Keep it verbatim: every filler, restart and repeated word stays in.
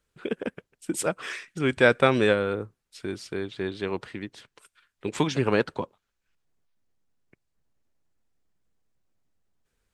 C'est ça. Ils ont été atteints, mais euh, c'est, c'est, j'ai, j'ai repris vite. Donc faut que je m'y remette, quoi.